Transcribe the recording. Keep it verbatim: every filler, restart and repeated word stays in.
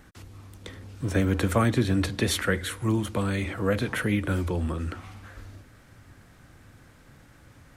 They were divided into districts ruled by hereditary noblemen.